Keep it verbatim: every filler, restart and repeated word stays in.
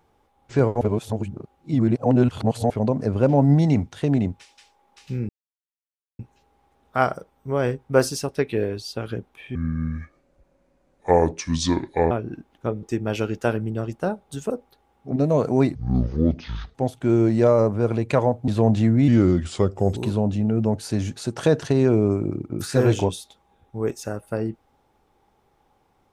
est vraiment minime, très minime. Hmm. Ah, ouais. Ben, c'est certain que ça aurait pu... Hmm. Ah, tu veux dire... Ah. Ah, comme t'es majoritaire et minoritaire du vote? Non, non, oui. Le vote, je pense qu'il y a vers les quarante, ils ont dit oui, euh, cinquante qu'ils ont dit non, donc c'est ju- c'est très, très euh, Très serré, quoi. juste. Oui, ça a failli